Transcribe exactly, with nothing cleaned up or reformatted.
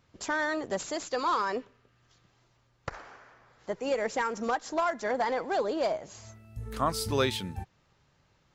turn the system on, the theater sounds much larger than it really is. Constellation.